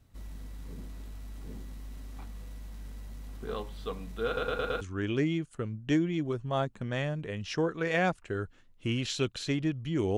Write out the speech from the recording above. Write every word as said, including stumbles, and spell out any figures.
Feel some death. Relieved from duty with my command, and shortly after he succeeded Buell